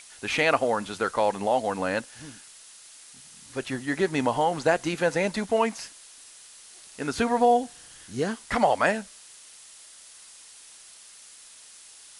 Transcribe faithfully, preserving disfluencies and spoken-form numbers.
the Shanahorns, as they're called in Longhorn land. But you're you're giving me Mahomes, that defense, and two points in the Super Bowl? Yeah. Come on, man.